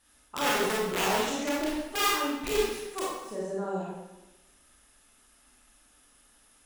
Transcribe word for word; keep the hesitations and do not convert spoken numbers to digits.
I was obliged to get a fine pig's foot, says another.